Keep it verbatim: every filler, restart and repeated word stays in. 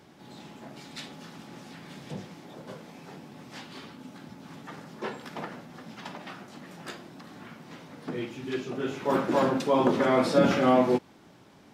Judicial District Court Department twelve is now in session. Honorable